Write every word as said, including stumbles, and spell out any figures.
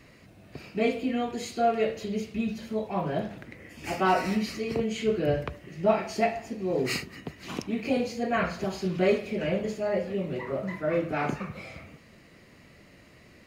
Making all the story up to this beautiful honour about you stealing sugar is not acceptable. You came to the Mouse to have some bacon. I understand it's yummy, but very bad.